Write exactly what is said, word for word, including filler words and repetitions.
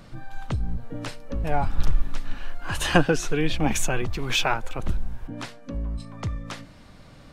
Ja, hát először is megszárítjuk a sátrat.